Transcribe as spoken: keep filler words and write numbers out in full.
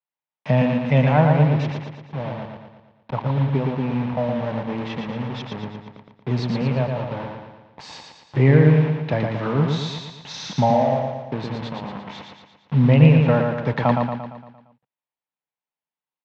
And in our industry, uh, the home building, home renovation industry is made up of a very diverse, small business owners. Many of our, the companies